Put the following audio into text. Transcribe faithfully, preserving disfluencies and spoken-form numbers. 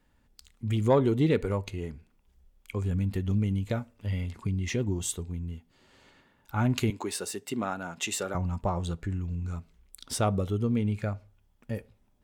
Vi voglio dire però che ovviamente domenica è il quindici agosto, quindi anche in questa settimana ci sarà una pausa più lunga. Sabato e domenica è